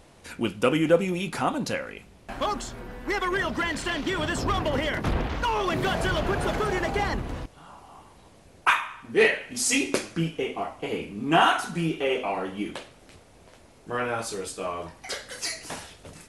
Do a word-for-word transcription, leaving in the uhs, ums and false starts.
with W W E commentary. Folks, we have a real grandstand view of this Rumble here. Oh, and Godzilla puts the boot in again. There, you see? B A R A, not B A R U. Rhinoceros dog.